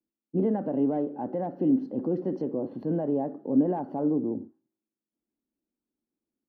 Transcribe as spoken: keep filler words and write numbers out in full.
Miren Aperribai Atera Films ekoiztetxeko zuzendariak honela azaldu du.